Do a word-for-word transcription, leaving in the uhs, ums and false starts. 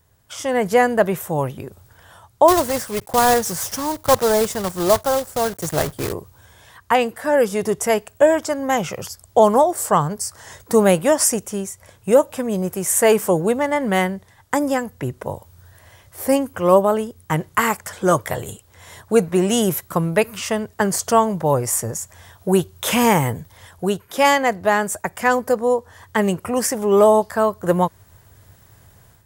An agenda before you. All of this requires a strong cooperation of local authorities like you. I encourage you to take urgent measures on all fronts to make your cities, your communities safe for women and men and young people. Think globally and act locally. With belief, conviction, and strong voices, we can, we can advance accountable and inclusive local democracy.